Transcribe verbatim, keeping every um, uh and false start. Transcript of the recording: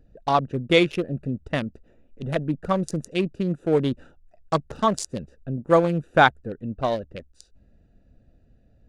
objurgation and contempt, it had become since eighteen forty a constant and growing factor in politics.